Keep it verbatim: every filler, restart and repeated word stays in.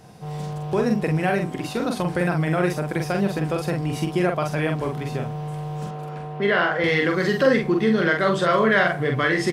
pueden terminar en prisión o son penas menores a tres años, entonces ni siquiera pasarían por prisión? Mira, eh, lo que se está discutiendo en la causa ahora me parece